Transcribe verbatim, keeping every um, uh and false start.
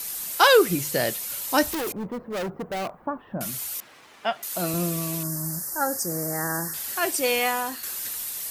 Oh, he said, I thought you just wrote about fashion. Uh-oh. Oh dear. Oh dear.